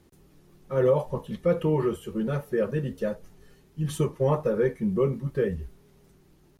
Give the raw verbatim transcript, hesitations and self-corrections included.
Alors, quand il patauge sur une affaire délicate, il se pointe avec une bonne bouteille.